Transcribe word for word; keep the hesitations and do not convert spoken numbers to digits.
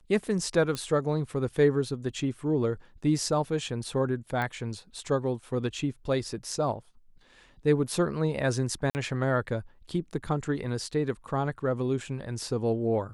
If instead of struggling for the favors of the chief ruler, these selfish and sordid factions struggled for the chief place itself, they would certainly, as in Spanish America, keep the country in a state of chronic revolution and civil war.